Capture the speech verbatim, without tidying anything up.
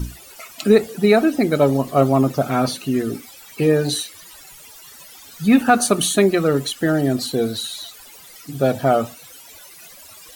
The the other thing that I, w- I wanted to ask you is, you've had some singular experiences that have